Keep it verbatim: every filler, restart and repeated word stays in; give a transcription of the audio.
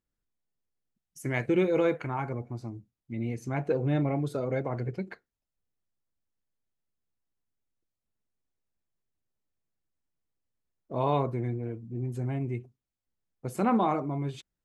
سمعت له ايه قريب كان عجبك مثلا؟ يعني سمعت اغنيه مروان موسى قريب عجبتك؟ اه، دي من, دي من زمان دي. بس انا ما ما- مش